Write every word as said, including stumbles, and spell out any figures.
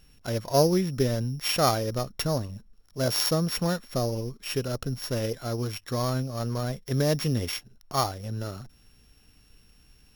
I have always been shy about telling it, lest some smart fellow should up and say I was drawing on my imagination. I am not.